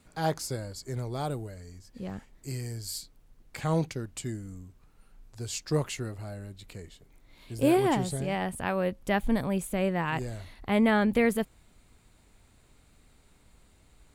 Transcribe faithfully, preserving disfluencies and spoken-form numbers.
access in a lot of ways yeah. is counter to the structure of higher education. Is that yes, what you're saying? Yes, I would definitely say that. Yeah. And um, there's a